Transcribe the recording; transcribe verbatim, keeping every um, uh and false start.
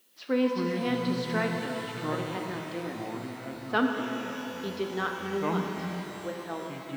raised his hand to strike them, but he had not dared. Something, he did not know what, withheld him.